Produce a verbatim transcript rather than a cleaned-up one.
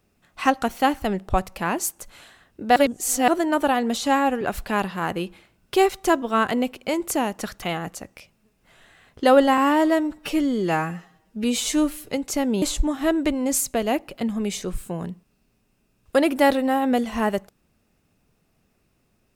حلقة الثالثة من البودكاست بغض النظر عن المشاعر والأفكار هذه، كيف تبغى أنك أنت تختار حياتك؟ لو العالم كله بيشوف أنت مين، إيش مهم بالنسبة لك أنهم يشوفون؟ ونقدر نعمل هذا